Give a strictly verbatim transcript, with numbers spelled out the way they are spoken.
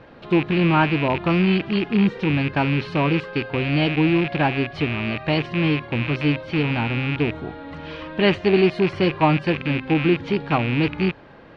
Stupili mladi vokalni i instrumentalni solisti koji neguju tradicionalne pesme i kompozicije u narodnom duhu. Predstavili su se koncertnoj publici kao umetnici